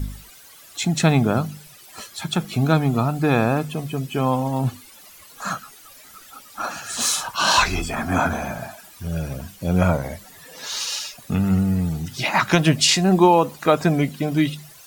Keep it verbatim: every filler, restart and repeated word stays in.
칭찬인가요? 살짝 긴가민가 한데 점점점. 아, 이게 애매하네. 네, 애매하네. 음, 약간 좀 치는 것 같은 느낌도